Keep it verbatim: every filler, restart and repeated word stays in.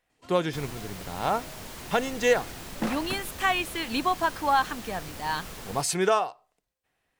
도와주시는 분들입니다. 한인제약, 용인 스타일스 리버파크와 함께합니다. 고맙습니다.